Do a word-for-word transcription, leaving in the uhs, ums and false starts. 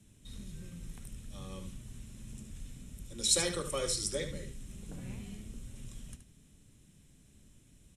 um, and the sacrifices they made.